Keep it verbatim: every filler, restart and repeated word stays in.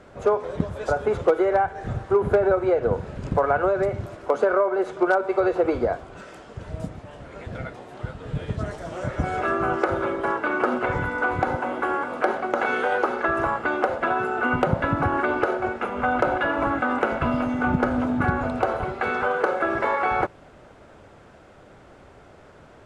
Francisco Llera, Club F E de Oviedo. Por la nueve, José Robles, Club Náutico de Sevilla.